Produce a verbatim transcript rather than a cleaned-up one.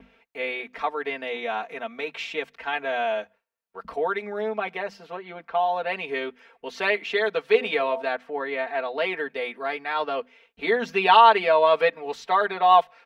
a covered in a uh, in a makeshift kind of recording room, I guess is what you would call it. Anywho, we'll say, share the video of that for you at a later date. Right now, though, here's the audio of it, and we'll start it off